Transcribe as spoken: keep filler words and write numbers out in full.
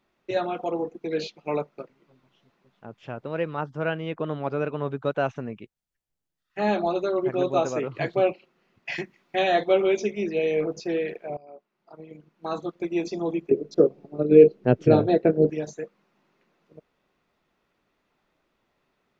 এ আমার পরবর্তীতে বেশ ভালো লাগতো আর কি। আচ্ছা, তোমার এই মাছ ধরা নিয়ে কোনো মজাদার কোনো অভিজ্ঞতা আছে নাকি? হ্যাঁ, মজাদার থাকলে অভিজ্ঞতা তো বলতে আছে পারো। একবার। হ্যাঁ, একবার হয়েছে কি যে হচ্ছে আহ, আমি মাছ ধরতে গিয়েছি নদীতে, বুঝছো, আমাদের আচ্ছা। গ্রামে একটা নদী আছে।